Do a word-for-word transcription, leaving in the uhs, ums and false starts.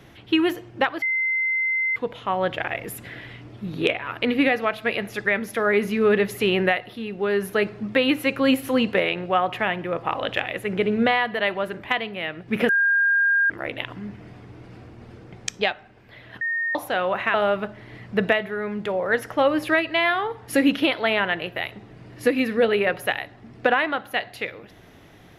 He was, that was to apologize. Yeah, and if you guys watched my Instagram stories, you would have seen that he was like basically sleeping while trying to apologize and getting mad that I wasn't petting him because right now. Yep. Also have the bedroom doors closed right now, so he can't lay on anything. So he's really upset, but I'm upset too.